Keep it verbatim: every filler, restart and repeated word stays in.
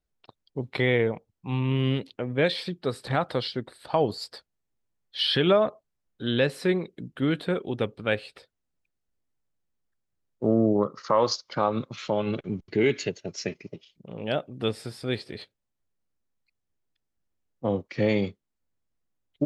Okay. Mm, wer schrieb das Theaterstück Faust? Schiller, Lessing, Goethe oder Brecht? Oh, Faust kam von Goethe tatsächlich. Ja, das ist richtig. Okay.